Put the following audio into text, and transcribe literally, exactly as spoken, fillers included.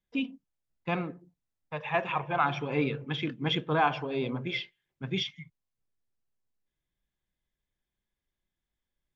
كان كانت حياتي حرفيا عشوائيه، ماشي ماشي بطريقه عشوائيه، مفيش مفيش